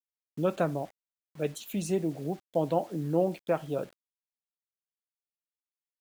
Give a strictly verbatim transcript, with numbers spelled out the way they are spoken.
notamment, va diffuser le groupe pendant une longue période.